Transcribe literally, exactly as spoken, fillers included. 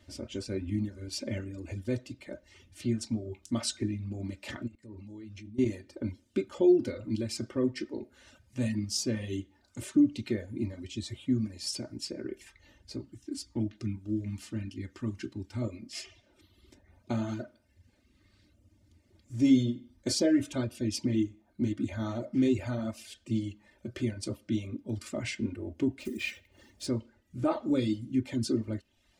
such as a Universe Aerial Helvetica, feels more masculine, more mechanical, more engineered, and a bit colder and less approachable than, say, a Frutiger, you know, which is a humanist sans serif. So with this open, warm, friendly, approachable tones. Uh, the a serif typeface may maybe ha may have the appearance of being old-fashioned or bookish. So that way you can sort of like